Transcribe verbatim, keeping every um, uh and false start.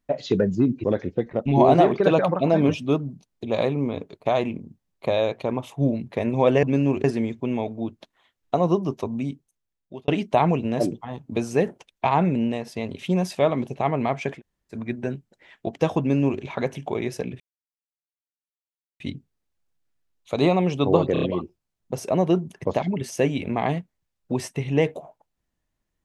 بقاش بنزين كتير. لك الفكره، ما هو انا وغير قلت كده في لك امراض انا تانيه. مش ضد العلم كعلم، ك... كمفهوم، كان هو لازم منه لازم يكون موجود. انا ضد التطبيق وطريقة تعامل الناس حلو. معاه، بالذات أعم الناس. يعني في ناس فعلا بتتعامل معاه بشكل كويس جدا، وبتاخد منه الحاجات الكويسة اللي فيه. فدي أنا مش هو ضدها طبعا، جميل. بس أنا ضد بص، التعامل السيء معاه واستهلاكه.